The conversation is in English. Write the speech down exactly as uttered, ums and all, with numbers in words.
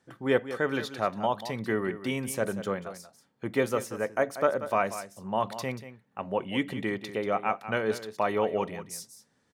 We are privileged to have marketing guru Dean Seddon join us, who gives us his expert advice on marketing and what you can do to get your app noticed by your audience.